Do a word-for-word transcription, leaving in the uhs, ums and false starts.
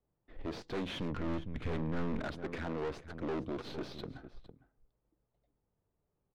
His station group became known as the Canalest Global System.